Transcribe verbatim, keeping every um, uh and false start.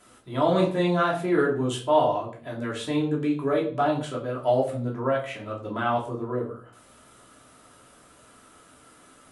The only thing I feared was fog, and there seemed to be great banks of it off in the direction of the mouth of the river.